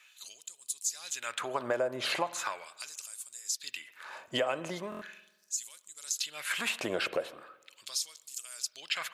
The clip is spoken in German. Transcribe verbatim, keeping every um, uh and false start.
Grote und Sozialsenatorin Melanie Schlotzhauer, alle drei von der S P D. Ihr Anliegen? Sie wollten über das Thema Flüchtlinge sprechen. Und was wollten die drei als Botschaft